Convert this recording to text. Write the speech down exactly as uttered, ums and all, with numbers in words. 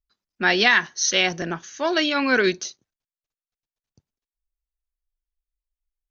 Mar hja seach der noch folle jonger út.